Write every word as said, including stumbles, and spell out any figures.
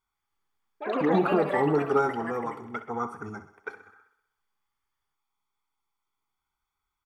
ممكن تبعت ممكن لنا ادفعهم درايف. لك درايف والله، ابعتهم لك ابعت لك اللينك.